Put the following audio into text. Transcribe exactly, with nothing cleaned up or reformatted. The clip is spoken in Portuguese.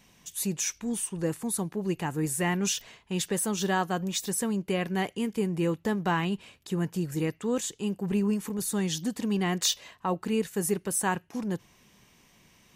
sido expulso da função pública há dois anos, a Inspeção-Geral da Administração Interna entendeu também que o antigo diretor encobriu informações determinantes ao querer fazer passar por natural